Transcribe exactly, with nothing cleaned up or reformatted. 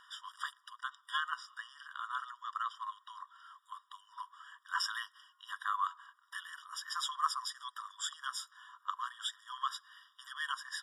de su afecto, dan ganas de ir a darle un abrazo al autor cuando uno las lee y acaba de leerlas. Esas obras han sido traducidas a varios idiomas y de veras es